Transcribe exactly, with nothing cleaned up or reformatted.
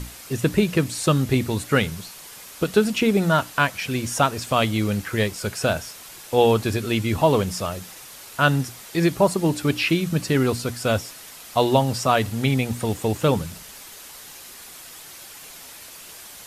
is the peak of some people's dreams. But does achieving that actually satisfy you and create success? Or does it leave you hollow inside? And is it possible to achieve material success alongside meaningful fulfillment?